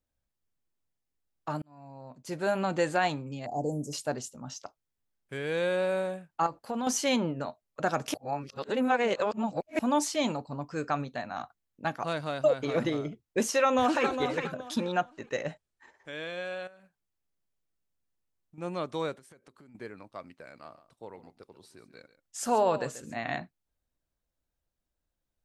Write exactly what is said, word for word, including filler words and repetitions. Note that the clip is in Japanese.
あの、自分のデザインにアレンジしたりしてました。へえ。あ、このシーンの、だから結構、このシーンのこの空間みたいな、なんか、はいはいはいはい、はい、より、後ろの背景が気になってて。へえ。なんならどうやってセット組んでるのかみたいなところもってことですよね。そうですね。